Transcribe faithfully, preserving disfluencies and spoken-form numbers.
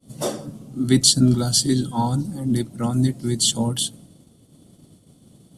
With sunglasses on and a brunette with shorts.